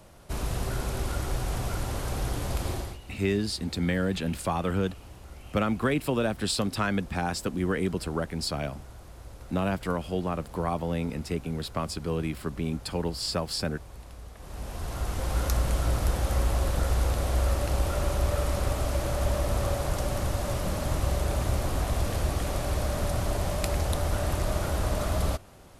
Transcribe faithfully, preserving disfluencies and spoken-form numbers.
his into marriage and fatherhood, but I'm grateful that after some time had passed that we were able to reconcile. Not after a whole lot of groveling and taking responsibility for being total self-centered.